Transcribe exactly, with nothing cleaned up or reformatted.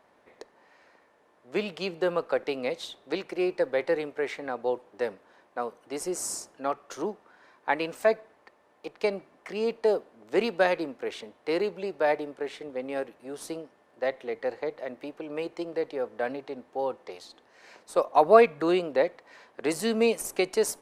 will give them a cutting edge, will create a better impression about them. Now, this is not true, and in fact, it can create a very bad impression, terribly bad impression when you are using that letterhead, and people may think that you have done it in poor taste. So, avoid doing that. Resume sketches